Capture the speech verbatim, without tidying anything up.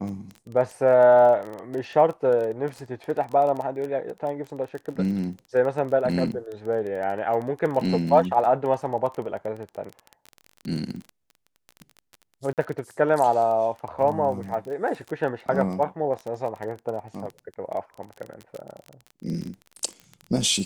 اه. بس آه، مش شرط آه، نفسي تتفتح بقى لما حد يقول لي تعالى نجيب سندوتشات كبده، امم. زي مثلا باقي الاكلات امم. بالنسبه لي يعني، او ممكن ما اطلبهاش امم. على قد مثلا ما بطلب الاكلات التانية. امم. وانت كنت بتتكلم على فخامه ومش اه. عارف ايه، ماشي الكشري مش حاجه اه. فخمه، بس مثلا الحاجات التانية حاسسها اه. ممكن تبقى افخم كمان. ف امم. ماشي